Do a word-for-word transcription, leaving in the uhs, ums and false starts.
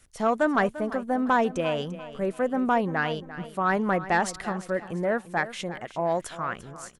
Tell them I think of them by day, pray for them by night, and find my best comfort in their affection at all times.